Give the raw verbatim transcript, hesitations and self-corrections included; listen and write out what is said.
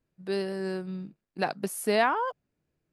ب... لا بالساعة.